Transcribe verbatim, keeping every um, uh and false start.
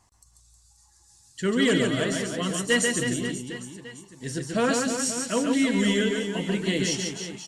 To realize one's destiny is a person's only real obligation.